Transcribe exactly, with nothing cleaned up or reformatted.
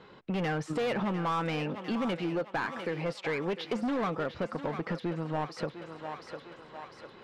you know, stay-at-home momming, even if you look back through history, which is no longer applicable because we've evolved so